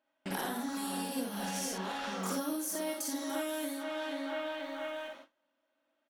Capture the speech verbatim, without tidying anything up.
I need us closer to mine.